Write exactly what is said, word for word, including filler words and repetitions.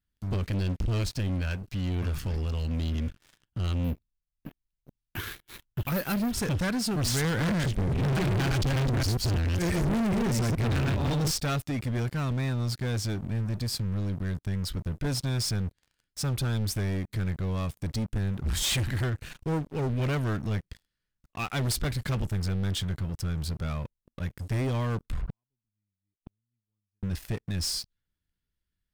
book and then posting that beautiful little meme. Um, I, I must say, that is a rare attribute. It really is. Like, all the stuff that you could be like, oh man, those guys, are, man, they do some really weird things with their business, and sometimes they kind of go off the deep end with sugar or, or whatever. Like, I, I respect a couple things I mentioned a couple times about, like, they are probably the only ones in the fitness